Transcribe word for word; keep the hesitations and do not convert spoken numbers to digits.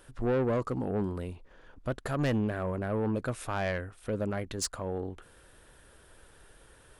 You are welcome only, but come in now, and I will make a fire, for the night is cold."